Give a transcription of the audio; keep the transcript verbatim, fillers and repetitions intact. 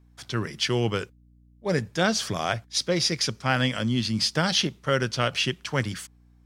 to reach orbit. When it does fly, SpaceX are planning on using Starship prototype ship twenty-four